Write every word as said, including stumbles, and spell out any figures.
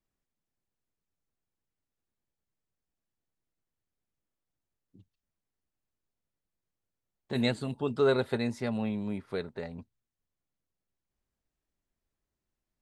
Tenías un punto de referencia muy, muy fuerte ahí.